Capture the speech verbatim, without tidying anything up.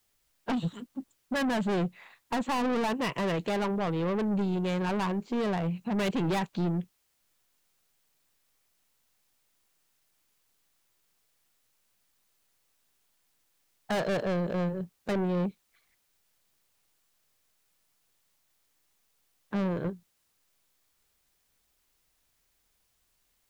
นั่นน่ะสิอาชาบูร้านไหนอันไหนแกลองบอกนี้ว่ามันดีไงแล้วร้านชื่ออะไรทำไมถึงอยากกินเออเออเออเออเป็นไงเออ